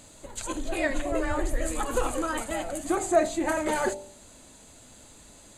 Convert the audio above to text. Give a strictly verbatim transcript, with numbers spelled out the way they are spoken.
Just says she had an hour.